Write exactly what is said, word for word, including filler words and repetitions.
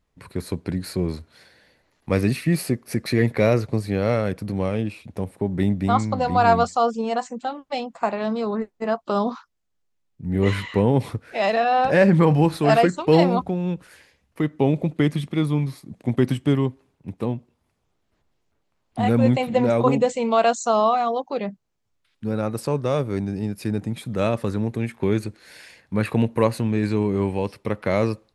porque eu sou preguiçoso. Mas é difícil você, você chegar em casa, cozinhar e tudo mais. Então ficou bem, Nossa, bem, quando eu bem morava ruim. sozinha era assim também, cara. Era miojo, era pão. Miojo pão. Era, É, meu almoço hoje era foi isso pão mesmo. com. Foi pão com peito de presunto, com peito de peru. Então, Aí não é quando tem muito. vida Não é muito corrida algo. assim, mora só, é uma loucura. Não é nada saudável. Ainda, ainda- você ainda tem que estudar, fazer um montão de coisa. Mas como o próximo mês eu, eu volto pra casa.